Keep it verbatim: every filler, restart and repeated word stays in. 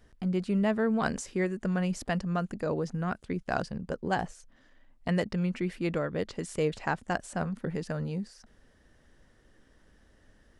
And did you never once hear that the money spent a month ago was not three thousand, but less, and that Dmitri Fyodorovich has saved half that sum for his own use?